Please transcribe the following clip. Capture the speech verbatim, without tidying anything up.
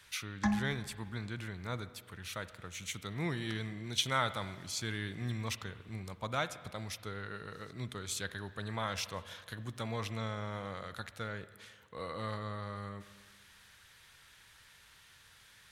Дядь Женя, типа, блин, дядь Жень, надо, типа, решать, короче, что-то. Ну, и начинаю там из серии немножко, ну, нападать, потому что, ну, то есть я как бы понимаю, что как будто можно как-то... Э-